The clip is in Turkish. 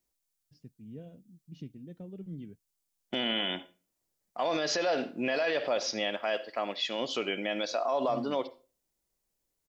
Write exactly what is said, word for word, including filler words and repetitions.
kıyıya bir şekilde kalırım gibi. Hmm. Ama mesela neler yaparsın yani hayatta kalmak için onu soruyorum. Yani mesela avlandın, Yani or